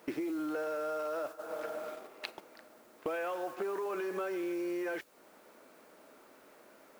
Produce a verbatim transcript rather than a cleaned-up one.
الله فيغفر لمن يشاء